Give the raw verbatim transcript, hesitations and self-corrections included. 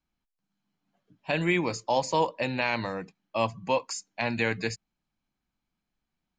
Henry was also enamoured of books and their distribution.